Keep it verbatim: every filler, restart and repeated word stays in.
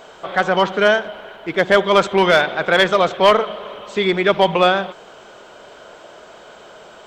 a casa vostra i que feu que l'Espluga, a través de l'esport, sigui millor poble.